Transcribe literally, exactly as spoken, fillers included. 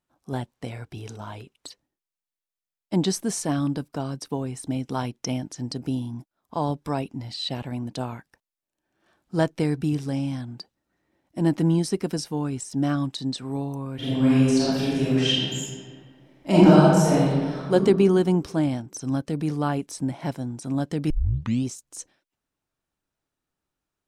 "Let there be light." And just the sound of God's voice made light dance into being, all brightness shattering the dark. "Let there be land." And at the music of his voice, mountains roared and raised up through the oceans. And God said, "Let there be living plants, and let there be lights in the heavens, and let there be beasts